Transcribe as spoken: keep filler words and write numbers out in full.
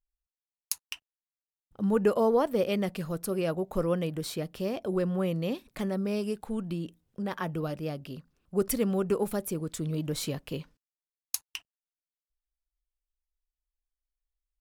Mũndũ o wothe ena kĩhoto gĩa gũkorwo na indo ciake we mwene kana me gĩkundi na andũ arĩa angĩ. Gũtirĩ mũndũ ũbatiĩ gũtunywo indo ciake.